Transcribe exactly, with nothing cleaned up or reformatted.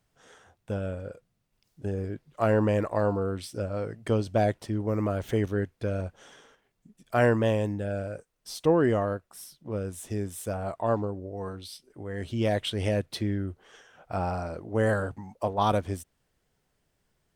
the the Iron Man armors uh, goes back to one of my favorite uh, Iron Man uh, story arcs was his uh, Armor Wars, where he actually had to uh, wear a lot of his